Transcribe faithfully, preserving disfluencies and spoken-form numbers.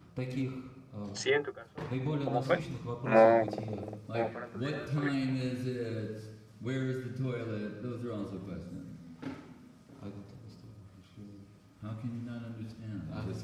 таких наиболее насущных вопросов бытия. Like, what time is it? Where is the toilet? Those are also questions. How can you not understand?